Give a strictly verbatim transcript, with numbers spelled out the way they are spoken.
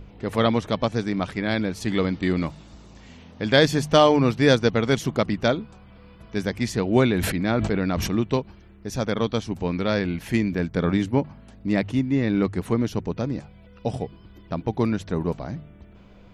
que fuéramos capaces de imaginar en el siglo veintiuno. El Daesh está a unos días de perder su capital. Desde aquí se huele el final, pero en absoluto esa derrota supondrá el fin del terrorismo, ni aquí ni en lo que fue Mesopotamia. Ojo, tampoco en nuestra Europa, ¿eh?